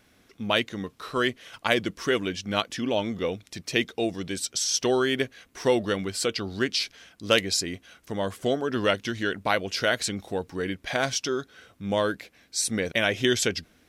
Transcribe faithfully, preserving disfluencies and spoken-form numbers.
Micah McCurry. I had the privilege not too long ago to take over this storied program with such a rich legacy from our former director here at Bible Tracts Incorporated, Pastor Mark Smith. And I hear such